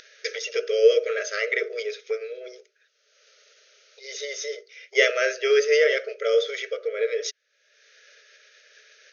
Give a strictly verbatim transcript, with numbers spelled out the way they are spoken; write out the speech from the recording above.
se visitó todo con la sangre, uy, eso fue muy... Sí, sí, sí, y además yo ese día había comprado sushi para comer en el